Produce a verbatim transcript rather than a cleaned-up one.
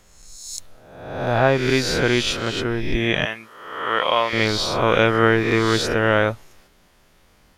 Hybrids reached maturity and were all males, however they were sterile.